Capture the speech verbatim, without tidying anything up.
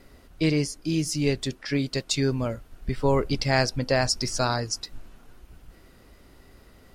It is easier to treat a tumor before it has metastasized.